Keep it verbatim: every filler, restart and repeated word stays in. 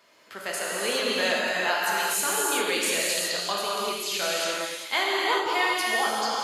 Professor Liam Burke about some exciting new research into Aussie Kids shows and what parents want.